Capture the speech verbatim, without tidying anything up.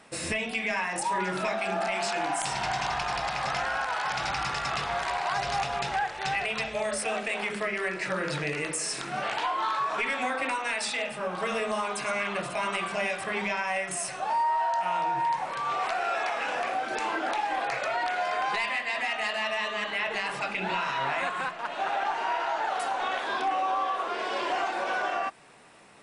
Thank you guys for your fucking patience. And even more so, thank you for your encouragement. It's we've been working on that shit for a really long time to finally play it for you guys. Um, blah, blah, blah, blah, blah, blah, blah, blah, blah, fucking blah, right?